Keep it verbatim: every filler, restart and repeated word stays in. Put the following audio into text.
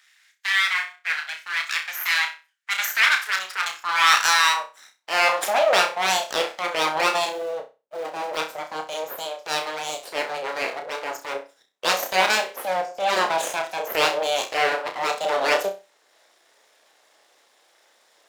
definitely for this episode. At the start of twenty twenty-four, um, um, during my break, a program running within the Philippines, Steve Family, Traveling Alert with my girlfriend, I started to feel a shift inside me, um, like, you know, wanting